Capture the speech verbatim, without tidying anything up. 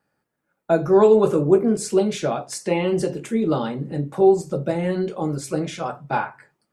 A girl with a wooden slingshot stands at the tree line and pulls the band on the slingshot back.